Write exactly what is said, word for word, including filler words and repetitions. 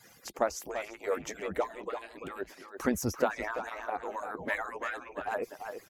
Presley or Judy Garland or Princess Diana or Marilyn. I,